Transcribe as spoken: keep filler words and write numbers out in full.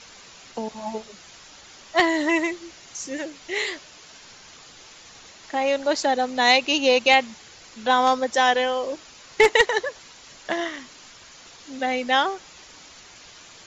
Oo. कहीं उनको शर्म ना आए कि ये क्या ड्रामा मचा रहे हो। नहीं ना।